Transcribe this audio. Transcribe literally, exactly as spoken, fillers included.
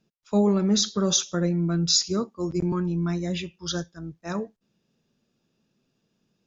Fou la més pròspera invenció que el dimoni mai haja posat en peu.